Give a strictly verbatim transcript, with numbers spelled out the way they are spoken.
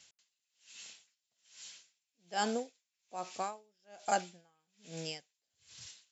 да ну пока уже одна нет